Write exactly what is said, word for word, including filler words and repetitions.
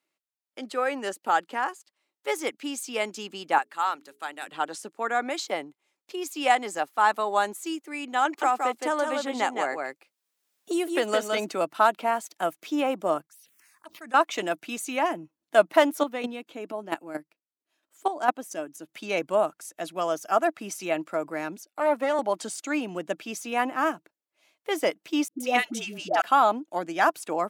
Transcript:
Enjoying this podcast? Visit P C N T V dot com to find out how to support our mission. P C N is a five oh one c three nonprofit, nonprofit television, television network. network. You've, You've been, been listening to a podcast of P A Books, a production of P C N, the Pennsylvania Cable Network. Full episodes of P A Books, as well as other P C N programs, are available to stream with the P C N app. Visit P C N T V dot com or the App Store